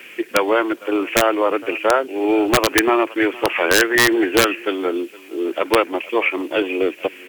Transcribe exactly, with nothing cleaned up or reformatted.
دوامة الفعل ورد الفعل، وماذا بنا نطوي الصفحة هذه. مازالت الأبواب مفتوحة من أجل